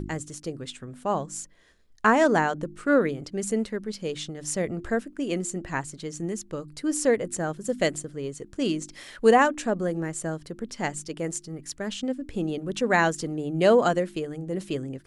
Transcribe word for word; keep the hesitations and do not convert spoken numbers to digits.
as distinguished from false, I allowed the prurient misinterpretation of certain perfectly innocent passages in this book to assert itself as offensively as it pleased, without troubling myself to protest against an expression of opinion which aroused in me no other feeling than a feeling of